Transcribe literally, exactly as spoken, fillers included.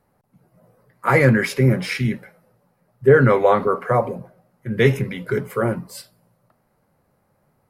I understand sheep. They're no longer a problem, and they can be good friends.